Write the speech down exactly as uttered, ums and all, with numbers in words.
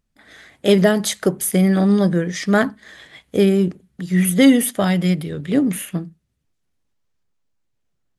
Evden çıkıp senin onunla görüşmen e, yüzde yüz fayda ediyor biliyor musun?